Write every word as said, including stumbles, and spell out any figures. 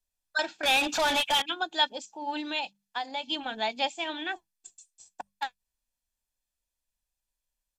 और फ्रेंड्स होने का ना मतलब स्कूल में अलग ही मजा है। जैसे हम ना